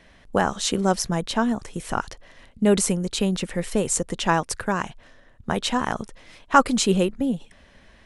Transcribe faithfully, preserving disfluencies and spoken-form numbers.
Well, she loves my child, he thought, noticing the change of her face at the child's cry. My child? How can she hate me?